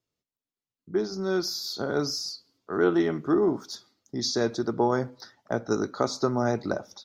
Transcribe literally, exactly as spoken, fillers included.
"Business has really improved," he said to the boy after the customer had left.